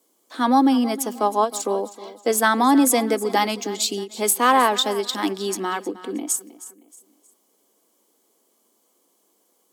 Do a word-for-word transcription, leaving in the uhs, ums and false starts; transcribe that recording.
تمام این اتفاقات رو به زمان زنده بودن جوچی پسر ارشد چنگیز مربوط دونست.